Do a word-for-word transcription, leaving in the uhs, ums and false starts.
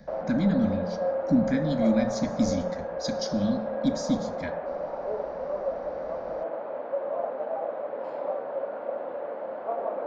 També a menors comprèn la violència física, sexual i psíquica.